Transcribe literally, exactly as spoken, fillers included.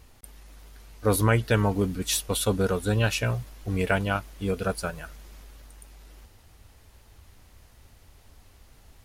Rozmaite mogły być sposoby rodzenia się, umierania i odradzania.